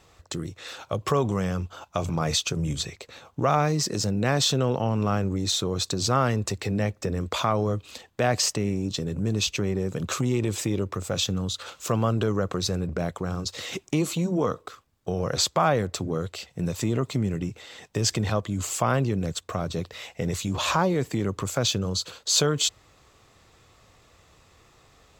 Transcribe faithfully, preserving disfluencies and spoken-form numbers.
a program of Maestro Music. RISE is a national online resource designed to connect and empower backstage and administrative and creative theater professionals from underrepresented backgrounds. If you work or aspire to work in the theater community, this can help you find your next project. And if you hire theater professionals, search